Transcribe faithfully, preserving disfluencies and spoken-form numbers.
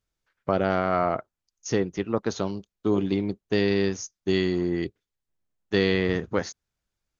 para sentir lo que son tus límites de, de, pues,